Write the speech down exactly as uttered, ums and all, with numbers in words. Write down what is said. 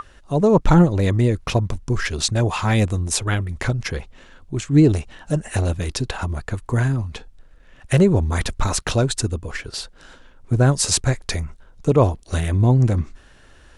although apparently a mere clump of bushes no higher than the surrounding country, was really an elevated hummock of ground. Anyone might have passed close to the bushes, without suspecting that aught lay among them.